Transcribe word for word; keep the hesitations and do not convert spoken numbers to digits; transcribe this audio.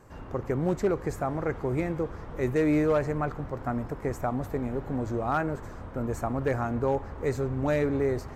porque mucho de lo que estamos recogiendo es debido a ese mal comportamiento que estamos teniendo como ciudadanos, donde estamos dejando esos muebles,